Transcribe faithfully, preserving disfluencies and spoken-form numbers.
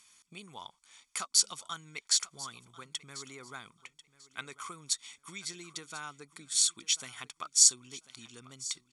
Meanwhile, cups of unmixed wine went merrily around, and the crones greedily devoured the goose which they had but so lately lamented.